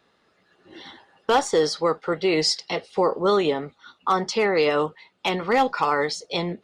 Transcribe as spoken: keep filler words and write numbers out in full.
Buses were produced at Fort William, Ontario and railcars in